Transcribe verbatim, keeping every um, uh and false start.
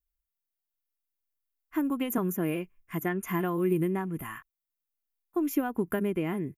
한국의 정서에 가장 잘 어울리는 나무다. 홍시와 곶감에 대한